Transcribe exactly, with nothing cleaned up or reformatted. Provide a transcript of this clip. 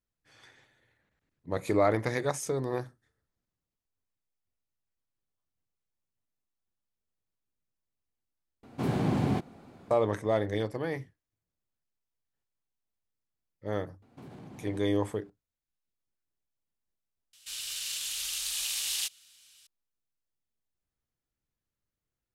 McLaren tá arregaçando, né? Sabe, a McLaren ganhou também? Ah, quem ganhou foi.